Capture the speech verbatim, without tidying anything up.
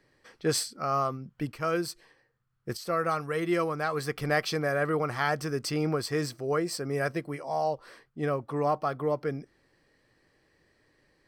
just um, because it started on radio and that was the connection that everyone had to the team was his voice. I mean, I think we all, you know, grew up. I grew up in